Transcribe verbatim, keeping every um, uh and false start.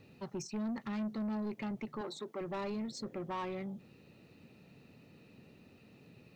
La afición ha entonado el cántico Super Bayern, Super Bayern.